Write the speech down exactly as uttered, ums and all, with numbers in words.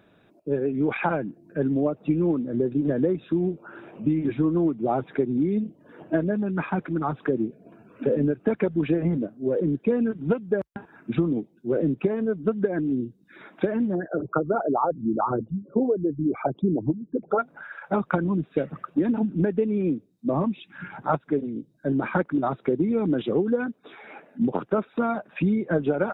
يحال المواطنون الذين ليسوا بجنود عسكريين أمام المحاكم العسكرية، فإن ارتكبوا جريمة وإن كانت ضد جنود وإن كانت ضد أمنيين فإن القضاء العدلي العادي هو الذي يحاكمهم طبق القانون السابق، لأنهم يعني مدنيين ما همش عسكريين. المحاكم العسكرية مجعولة مختصة في الجرائم